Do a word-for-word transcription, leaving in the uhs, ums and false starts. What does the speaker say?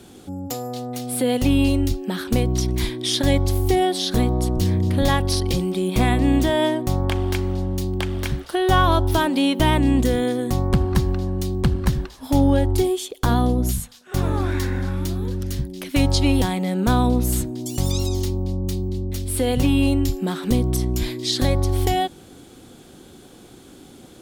Celine, mach mit, Schritt für Schritt, klatsch in die Hände, klopf an die Wände, ruhe dich aus, quietsch wie eine Maus. Celine, mach mit, Schritt für